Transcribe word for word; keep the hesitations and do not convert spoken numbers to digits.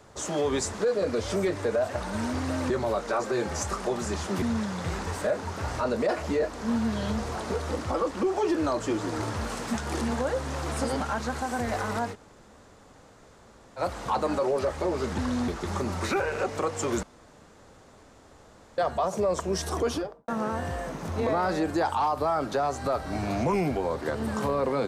Суу болбойсун да энди Шымкентте да. Эми алар жазда энди ыстык го бизде Шымкент. Э? Аны мягкий. Пожалуйста, любой жерден алып жиберсиң. Любой? Сосын ар жакка карай агат. Адамдар о жакта уже күн быжып турат сол кезде. Я басынан суу ичтик койчу. Мына жерде адам жазда мың болот экен. Кыргыз